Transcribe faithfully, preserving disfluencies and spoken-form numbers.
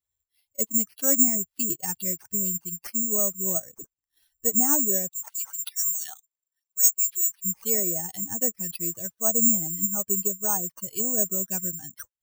It's an extraordinary feat after experiencing two world wars. But now Europe is facing turmoil. Refugees from Syria and other countries are flooding in and helping give rise to illiberal governments.